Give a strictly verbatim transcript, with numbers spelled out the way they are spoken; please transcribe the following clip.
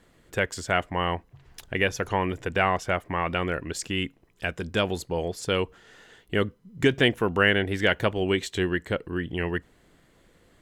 Texas half mile. I guess they're calling it the Dallas half mile down there at Mesquite at the Devil's Bowl. So, you know, good thing for Brandon. He's got a couple of weeks to reco- re, you know, re-